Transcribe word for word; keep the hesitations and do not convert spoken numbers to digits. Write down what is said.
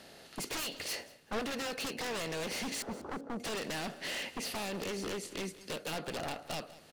It's peaked. I wonder if they'll keep going or he's done it now. He's found, he's, he's, he's I'd be like that.